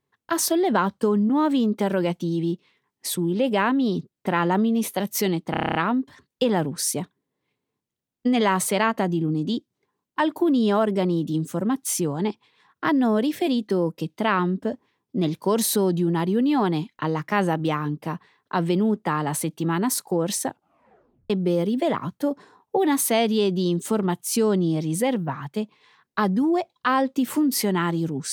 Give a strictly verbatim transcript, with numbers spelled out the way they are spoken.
ha sollevato nuovi interrogativi sui legami tra l'amministrazione Trump e la Russia. Nella serata di lunedì, alcuni organi di informazione hanno riferito che Trump, nel corso di una riunione alla Casa Bianca avvenuta la settimana scorsa, ebbe rivelato una serie di informazioni riservate a due alti funzionari russi.